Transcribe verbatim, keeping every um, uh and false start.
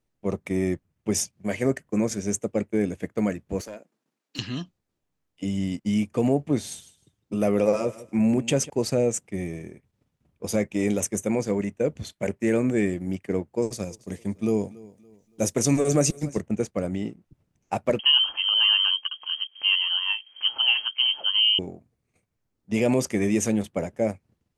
porque, pues, imagino que conoces esta parte del efecto mariposa Ujú. y, y cómo, pues, la verdad, muchas cosas que, o sea, que en las que estamos ahorita, pues, partieron de micro cosas. Por ejemplo, las personas más importantes para mí, aparte, digamos que de diez años para acá.